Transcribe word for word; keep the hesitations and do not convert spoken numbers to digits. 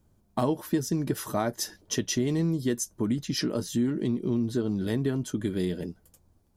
Auch wir sind gefragt, Tschetschenen jetzt politisches Asyl in unseren Ländern zu gewähren.